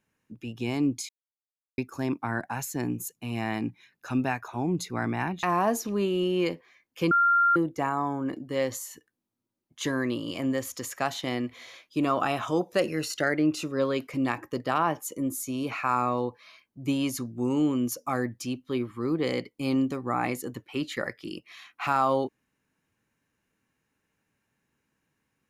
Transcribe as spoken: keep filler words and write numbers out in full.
begin to reclaim our essence and come back home to our magic. As we continue down this journey and this discussion, you know, I hope that you're starting to really connect the dots and see how these wounds are deeply rooted in the rise of the patriarchy, how